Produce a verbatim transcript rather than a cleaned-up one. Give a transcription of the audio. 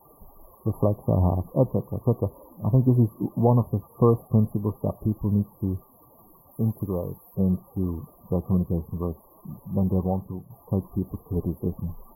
reflex I have, et cetera, et cetera. I think this is one of the first principles that people need to integrate into their communication work when they want to take people to a decision.